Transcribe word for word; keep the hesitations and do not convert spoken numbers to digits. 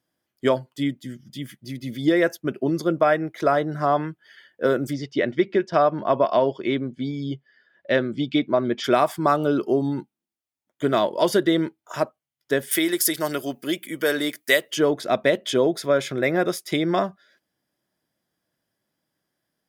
ja, die, die, die, die, die wir jetzt mit unseren beiden Kleinen haben, äh, wie sich die entwickelt haben, aber auch eben, wie, ähm, wie geht man mit Schlafmangel um. Genau, außerdem hat der Felix sich noch eine Rubrik überlegt, Dad Jokes are Bad Jokes, war ja schon länger das Thema.